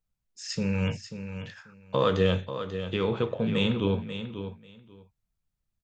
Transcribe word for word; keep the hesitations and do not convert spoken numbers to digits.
Sim, olha, eu recomendo